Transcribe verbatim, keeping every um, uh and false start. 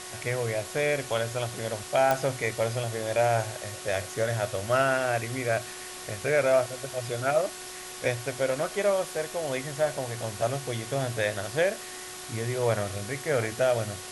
qué voy a hacer, cuáles son los primeros pasos, qué, cuáles son las primeras este, acciones a tomar. Y mira, estoy de verdad bastante emocionado, este, pero no quiero ser como dicen, ¿sabes? Como que contar los pollitos antes de nacer. Y yo digo, bueno, Enrique, ahorita, bueno.